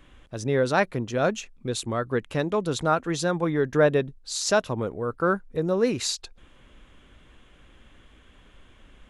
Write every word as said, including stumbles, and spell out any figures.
As near as I can judge, Miss Margaret Kendall does not resemble your dreaded settlement worker in the least.